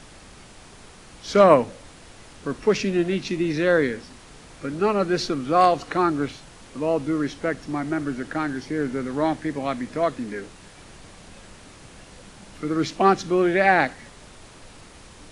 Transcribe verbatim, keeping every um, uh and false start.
So, we're pushing in each of these areas. But none of this absolves Congress, with all due respect to my members of Congress here, they're the wrong people I'll be talking to, for the responsibility to act.